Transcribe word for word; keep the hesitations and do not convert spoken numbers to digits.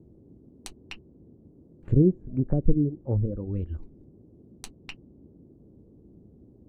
Chris gi Catherine ohero welo.